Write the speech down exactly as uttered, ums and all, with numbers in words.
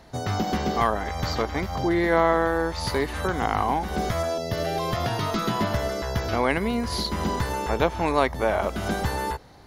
Alright, so I think we are safe for now. No enemies? I definitely like that.